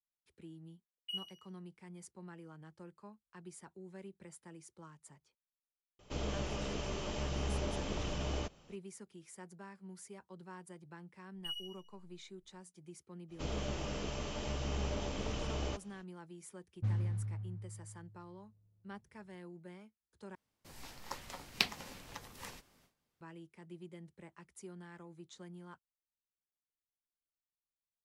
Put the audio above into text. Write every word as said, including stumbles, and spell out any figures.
príjmy, no ekonomika nespomalila natoľko, aby sa úvery prestali splácať. Pri vysokých sadzbách musia odvádzať bankám na úrokoch vyššiu časť disponibility. Oznámila výsledky talianska Intesa Sanpaolo, matka vé ú bé, ktorá balíka dividend pre akcionárov vyčlenila